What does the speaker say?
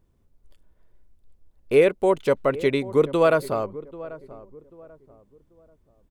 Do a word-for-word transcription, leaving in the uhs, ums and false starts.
airport Chapparchiri Gurdwara Sahib